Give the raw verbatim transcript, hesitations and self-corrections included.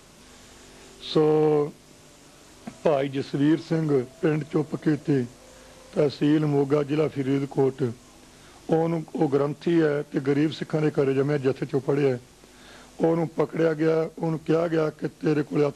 सो भाई जसवीर सिंह पिंड चुप कीती तहसील मोगा जिला फरीदकोट वो ग्रंथी है तो गरीब सिखां दे घरे जम्मिया जथे चो पढ़िया उन्होंने पकड़िया गया उन्होंने कहा गया कि तेरे को